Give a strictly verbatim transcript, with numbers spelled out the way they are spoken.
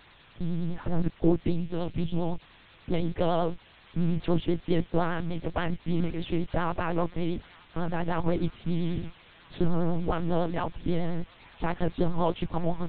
嗯，很固定的，比如说每一个嗯求学阶段，每个班级、每个学校，大家都可以，嗯，大家会一起吃喝玩乐聊天，下课之后去逛逛